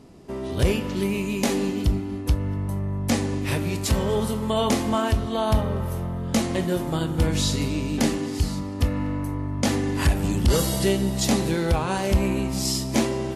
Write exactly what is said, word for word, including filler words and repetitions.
Lately, have you told them of my love and of my mercies? Have you looked into their eyes